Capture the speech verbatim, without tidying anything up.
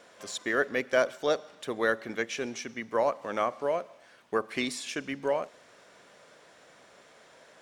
the Spirit make that flip to where conviction should be brought or not brought, where peace should be brought.